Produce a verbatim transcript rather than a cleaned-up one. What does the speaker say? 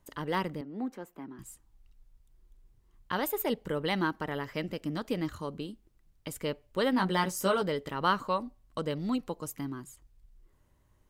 hablar de muchos temas. A veces el problema para la gente que no tiene hobby es que pueden hablar solo del trabajo o de muy pocos temas.